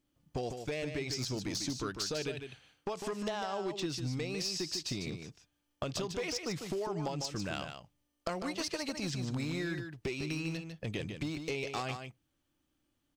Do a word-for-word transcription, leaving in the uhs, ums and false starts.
Both fan bases will be super excited, but from now, which is May sixteenth, until basically four months from now, are we just going to get these weird baiting, again, B A I